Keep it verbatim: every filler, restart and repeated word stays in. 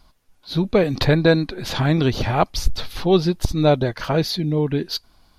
Superintendent ist Heinrich Herbst, Vorsitzender der Kreissynode ist